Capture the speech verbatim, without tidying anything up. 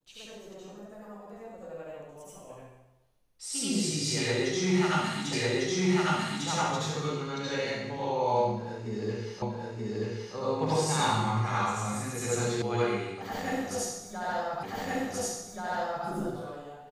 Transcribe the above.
Ci mettiamo per avere un buon sapore. Sì, sì, sì, hai leggerina, cioè hai leggerina, diciamo, secondo me mangiare un po', eh, eh, un po' sano a casa, senza esageri fuori.